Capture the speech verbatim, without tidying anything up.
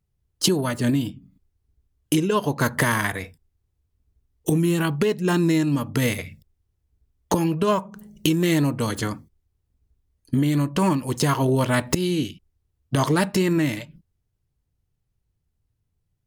ci wacho ni iloko kakare omira bed lanen maber kong dok ineno dojo mino ton ochako wot atir dok latine